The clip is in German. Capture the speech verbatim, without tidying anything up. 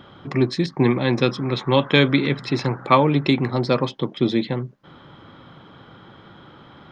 Polizisten im Einsatz, um das Nordderby F C Sankt Pauli gegen Hansa Rostock zu sichern.